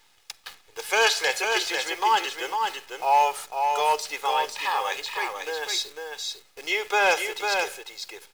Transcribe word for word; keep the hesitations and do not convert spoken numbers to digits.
The first letter, Peter reminded them, reminded them of, of God's divine God's power, His great mercy. mercy. The new birth, the new that, birth he's that He's given.